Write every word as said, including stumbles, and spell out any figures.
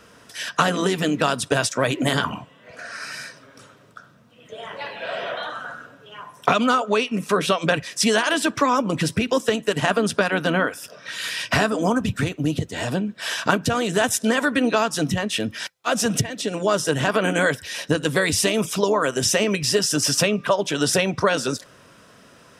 I live in God's best right now. I'm not waiting for something better. See, that is a problem because people think that heaven's better than earth. Heaven, won't it be great when we get to heaven? I'm telling you, that's never been God's intention. God's intention was that heaven and earth, that the very same flora, the same existence, the same culture, the same presence,